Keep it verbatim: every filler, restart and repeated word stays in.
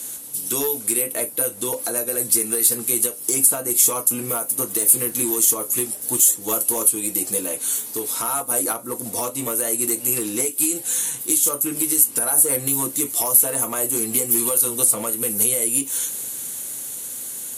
दो great actor, दो अलग अलग जनरेशन के जब एक साथ एक शॉर्ट फिल्म में आते तो डेफिनेटली वो शॉर्ट फिल्म कुछ वर्थ वॉच होगी देखने लायक। तो हाँ भाई, आप लोग को बहुत ही मजा आएगी देखने के लिए। लेकिन इस शॉर्ट फिल्म की जिस तरह से एंडिंग होती है, बहुत सारे हमारे जो इंडियन व्यूवर्स हैं उनको समझ में नहीं आएगी।